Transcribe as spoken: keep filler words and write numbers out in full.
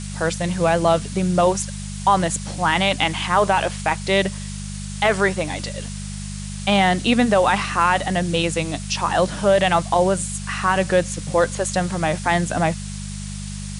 person who I loved the most on this planet, and how that affected everything I did. And even though I had an amazing childhood and I've always had a good support system from my friends and my